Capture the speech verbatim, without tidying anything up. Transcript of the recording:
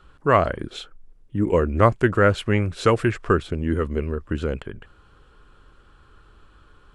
Rise. You are not the grasping, selfish person you have been represented.